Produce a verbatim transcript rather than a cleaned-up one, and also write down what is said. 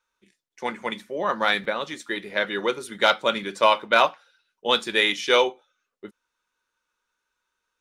twenty twenty-four. I'm Ryan Ballengee. It's great to have you here with us. We've got plenty to talk about on today's show.